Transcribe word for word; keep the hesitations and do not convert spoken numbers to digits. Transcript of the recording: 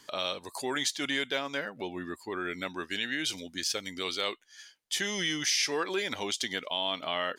uh, recording studio down there where we recorded a number of interviews, and we'll be sending those out to you shortly and hosting it on our